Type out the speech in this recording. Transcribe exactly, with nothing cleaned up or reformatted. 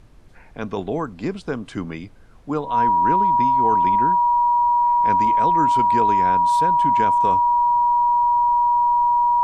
and the Lord gives them to me, will I really be your leader?" And the elders of Gilead said to Jephthah,